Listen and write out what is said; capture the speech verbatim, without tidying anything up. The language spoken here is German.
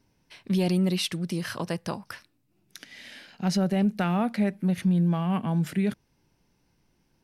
Wie erinnerst du dich an diesen Tag? Also an diesem Tag hat mich mein Mann am frühen